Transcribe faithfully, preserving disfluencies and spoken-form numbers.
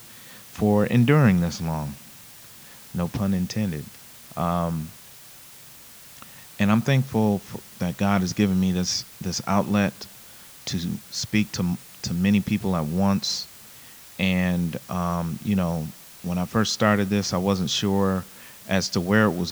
for enduring this long. No pun intended. Um, and I'm thankful for, that God has given me this this outlet to speak to to many people at once. And um, you know, when I first started this, I wasn't sure as to where it was